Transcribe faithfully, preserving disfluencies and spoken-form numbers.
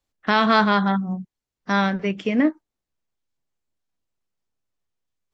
हाँ हाँ हाँ हाँ हाँ हाँ, देखिए ना।